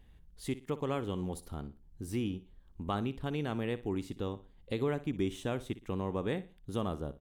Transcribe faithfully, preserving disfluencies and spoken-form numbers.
চিত্ৰকলাৰ জন্মস্থান, যি বাণী থানী নামেৰে পৰিচিত এগৰাকী বেশ্যাৰ চিত্ৰণৰ বাবে জনাজাত।